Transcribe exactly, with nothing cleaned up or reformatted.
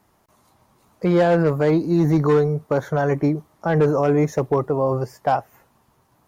He has a very easy-going personality and is always supportive of his staff.